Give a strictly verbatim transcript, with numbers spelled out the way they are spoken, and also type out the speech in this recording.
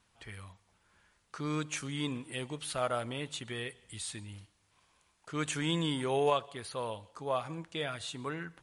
되어 그 주인 애굽 사람의 집에 있으니 그 주인이 여호와께서 그와 함께 하심을